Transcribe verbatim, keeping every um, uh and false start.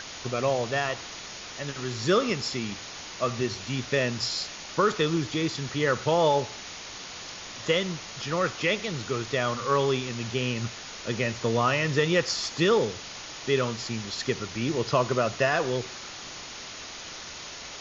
about all of that and the resiliency of this defense. First, they lose Jason Pierre-Paul. Then Janoris Jenkins goes down early in the game against the Lions, and yet still they don't seem to skip a beat. We'll talk about that. We'll